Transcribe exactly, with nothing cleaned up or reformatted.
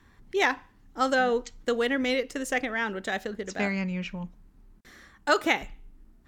Yeah. Although the winner made it to the second round, which I feel good it's about. Very unusual. Okay.